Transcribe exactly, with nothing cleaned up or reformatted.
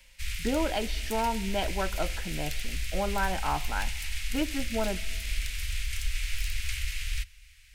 Build a strong network of connections, online and offline. This is one of